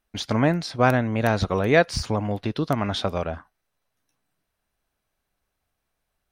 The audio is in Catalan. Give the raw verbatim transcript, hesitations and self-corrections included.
Els instruments varen mirar esglaiats la multitud amenaçadora.